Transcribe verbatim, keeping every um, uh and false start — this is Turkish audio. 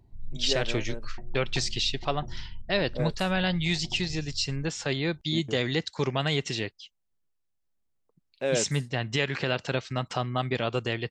İkişer Yani çocuk, evet. dört yüz kişi falan. Evet, Evet. muhtemelen yüz iki yüz yıl içinde sayı Hı bir hı. devlet kurmana yetecek. İsmi Evet. yani diğer ülkeler tarafından tanınan bir ada devlet